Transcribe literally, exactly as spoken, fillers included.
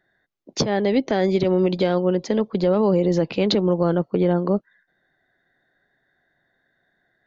cyane bitangiriye mu miryango ndetse no kujya babohereza kenshi mu Rwanda kugira ngo